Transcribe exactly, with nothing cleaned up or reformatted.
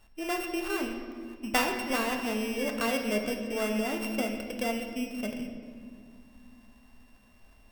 You must be high. But while hanging you, I admit it for more sin against these things.